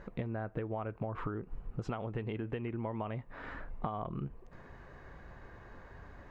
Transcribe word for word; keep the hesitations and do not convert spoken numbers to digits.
in that they wanted more fruit. That's not what they needed. They needed more money. Um,